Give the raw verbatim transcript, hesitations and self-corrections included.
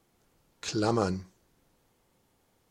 Klammern